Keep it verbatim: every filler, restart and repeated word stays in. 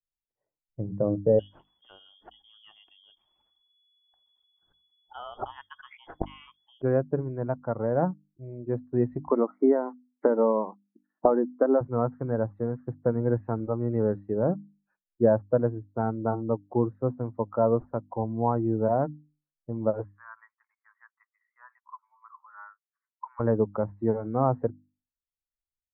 Entonces, yo ya terminé la carrera, mm, yo estudié psicología, pero ahorita las nuevas generaciones que están ingresando a mi universidad ya hasta les están dando cursos enfocados a cómo ayudar en base a la educación, ¿no? Hacer